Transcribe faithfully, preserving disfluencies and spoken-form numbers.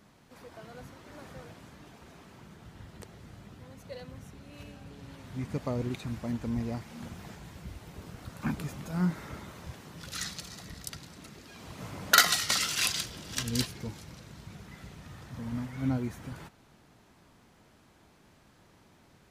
Disfrutando las últimas horas. No nos queremos ir. Listo para abrir el champán también ya. Aquí está. Listo. Buena, buena vista.